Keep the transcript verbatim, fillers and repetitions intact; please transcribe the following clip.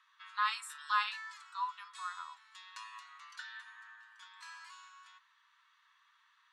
Nice light golden brown.